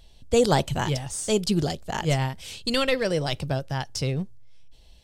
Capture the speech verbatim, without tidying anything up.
They like that. Yes. They do like that. Yeah. You know what I really like about that too?